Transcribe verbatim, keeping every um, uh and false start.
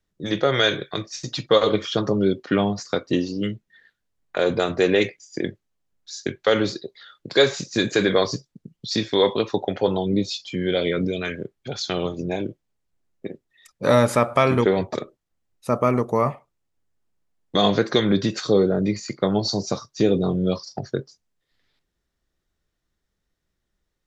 Il est pas mal. En- Si tu peux réfléchir en termes de plan, stratégie, euh, d'intellect, c'est c'est pas le. En tout cas, si, c'est- ça dépend. Si, s'il faut, après, il faut comprendre l'anglais si tu veux la regarder dans la version originale. Euh, ça parle Un de peu quoi? honte. Ça parle de quoi? Bah, en fait, comme le titre euh, l'indique, c'est comment s'en sortir d'un meurtre, en fait.